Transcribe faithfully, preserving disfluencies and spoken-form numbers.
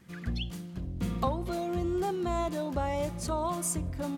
Over in the meadow by a tall sycamore,